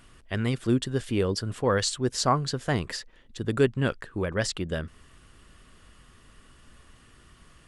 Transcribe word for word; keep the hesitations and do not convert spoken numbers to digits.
and they flew to the fields and forests with songs of thanks to the good knook who had rescued them.